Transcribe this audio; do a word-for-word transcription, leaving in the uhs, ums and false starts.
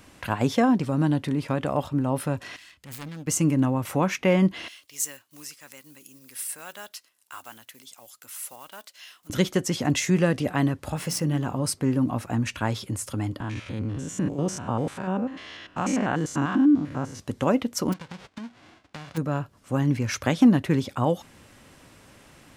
Streicher. Die wollen wir natürlich heute auch im Laufe der Sendung ein bisschen genauer vorstellen. Diese Musiker werden bei Ihnen gefördert, aber natürlich auch gefordert und richtet sich an Schüler, die eine professionelle Ausbildung auf einem Streichinstrument anstreben. Das ist eine große Aufgabe, was wir alles machen und was es bedeutet zu unterrichten. Darüber wollen wir sprechen, natürlich auch